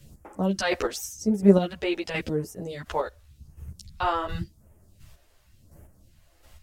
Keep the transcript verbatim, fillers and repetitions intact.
A lot of diapers. Seems to be a lot of baby diapers in the airport. Um,